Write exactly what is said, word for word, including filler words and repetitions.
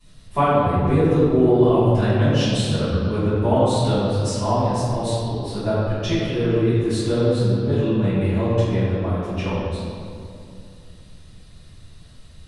Finally, build a wall of dimension stone with the bond stones as long as possible, so that particularly the stones in the middle may be held together by the joint.